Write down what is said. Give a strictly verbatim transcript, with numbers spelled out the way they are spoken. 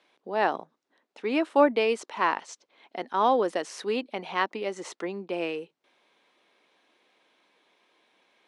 Well, three or four days passed, and all was as sweet and happy as a spring day.